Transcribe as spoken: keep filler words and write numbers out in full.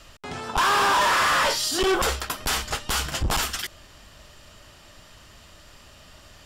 아, 씨!